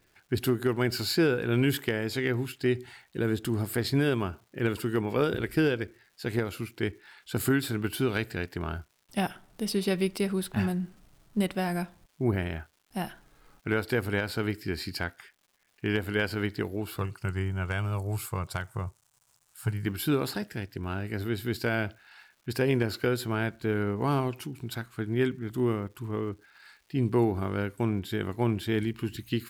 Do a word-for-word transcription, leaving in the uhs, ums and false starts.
Hvis du har gjort mig interesseret eller nysgerrig, så kan jeg huske det. Eller hvis du har fascineret mig, eller hvis du har gjort mig vred eller ked af det, så kan jeg også huske det. Så følelserne betyder rigtig, rigtig meget. Ja, det synes jeg er vigtigt at huske, ja. Når man netværker. Uha, ja. ja. Og det er også derfor, det er så vigtigt at sige tak. Det er derfor, det er så vigtigt at rose folk, når, det, når der er noget at rose for og tak for. Fordi det betyder også rigtig, rigtig meget. Ikke? Altså hvis, hvis, der er, hvis der er en, der har skrevet til mig, at øh, wow, tusind tak for din hjælp. Du har, du har, din bog har været grunden til, var grunden til, at jeg lige pludselig gik